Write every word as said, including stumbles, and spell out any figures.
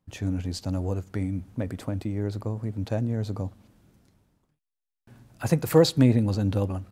opportunities than I would have been maybe twenty years ago, even ten years ago. I think the first meeting was in Dublin.